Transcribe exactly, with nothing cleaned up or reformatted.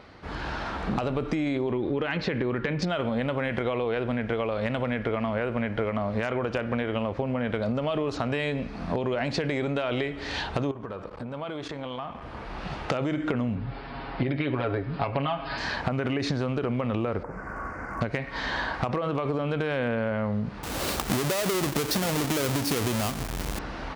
அதை பற்றி ஒரு ஒரு ஆங்ஸைட்டி, ஒரு டென்ஷனாக இருக்கும். என்ன பண்ணிட்டு இருக்காளோ, ஏது பண்ணிட்டு இருக்காளோ, என்ன பண்ணிட்டு இருக்கானோ, ஏது பண்ணிட்டு இருக்கானோ, யார் கூட சேட் பண்ணியிருக்காங்களோ, ஃபோன் பண்ணிட்டு இருக்காங்க, இந்த மாதிரி ஒரு சந்தேகம், ஒரு ஆங்ஸைட்டி இருந்தாலே அது உருப்படாது. இந்த மாதிரி விஷயங்கள்லாம் தவிர்க்கணும், இருக்கவே கூடாது. அப்போனா அந்த ரிலேஷன்ஸ் வந்து ரொம்ப நல்லா இருக்கும். ஓகே. அப்புறம் வந்து பார்க்குறது வந்துட்டு ஏதாவது ஒரு பிரச்சனை உங்களுக்குள்ளே வந்துச்சு அப்படின்னா